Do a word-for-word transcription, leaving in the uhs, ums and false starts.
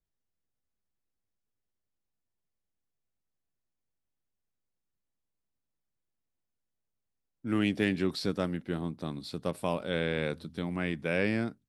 Não entendi o que você está me perguntando. Você tá fal... é, tu tem uma ideia